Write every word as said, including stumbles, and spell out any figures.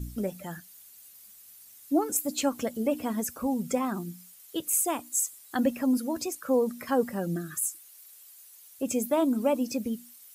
liquor. Once the chocolate liquor has cooled down, it sets and becomes what is called cocoa mass. It is then ready to be